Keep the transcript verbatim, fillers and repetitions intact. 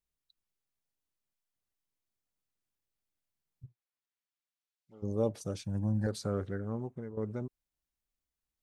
بالظبط عشان يكون جاب سبب، لكن هو ممكن يبقى قدام.